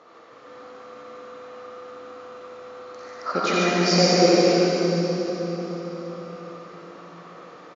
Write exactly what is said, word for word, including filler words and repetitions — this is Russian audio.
Хочу написать песню.